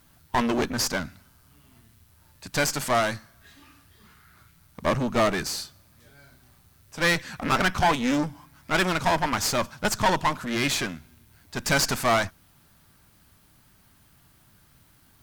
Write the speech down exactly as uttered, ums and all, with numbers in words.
on the witness stand to testify about who God is. Today, I'm not going to call you, I'm not even going to call upon myself. Let's call upon creation to testify